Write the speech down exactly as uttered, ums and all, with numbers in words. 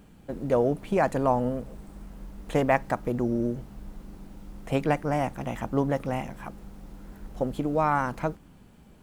เดี๋ยวพี่อาจจะลอง playback กลับไปดูเทคแรกๆก็ได้ครับรูปแรกๆครับผมคิดว่าถ้า